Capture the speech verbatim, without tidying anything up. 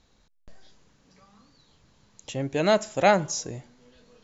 чемпионат франции